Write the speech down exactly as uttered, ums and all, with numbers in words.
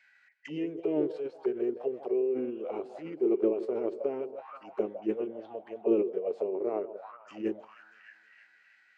Y entonces tener control así de lo que vas a gastar y también al mismo tiempo de lo que vas a ahorrar. Y en-